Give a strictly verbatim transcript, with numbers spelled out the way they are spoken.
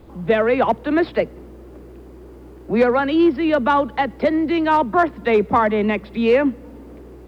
very optimistic. We are uneasy about attending our birthday party next year.